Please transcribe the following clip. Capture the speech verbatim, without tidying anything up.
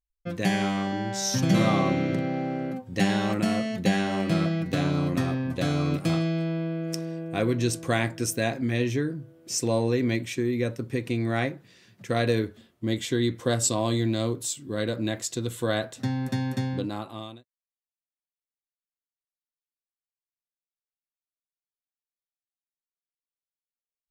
down, strum, down, up, down, up, down, up, down, up. I would just practice that measure slowly. Make sure you got the picking right. Try to make sure you press all your notes right up next to the fret, but not on it.